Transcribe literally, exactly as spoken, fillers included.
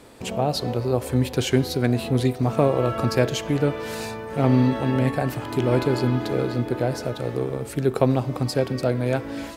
Spaß, und das ist auch für mich das Schönste, wenn ich Musik mache oder Konzerte spiele ähm, und merke einfach, die Leute sind, äh, sind begeistert. Also viele kommen nach dem Konzert und sagen, naja,